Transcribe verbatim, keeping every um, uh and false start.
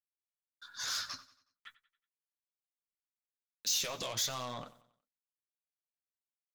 小岛上